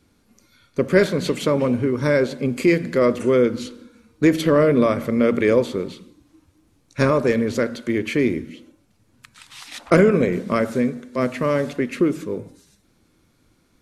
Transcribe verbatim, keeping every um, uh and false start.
The presence of someone who has, in Kierkegaard's words, lived her own life and nobody else's. How then is that to be achieved? Only, I think, by trying to be truthful.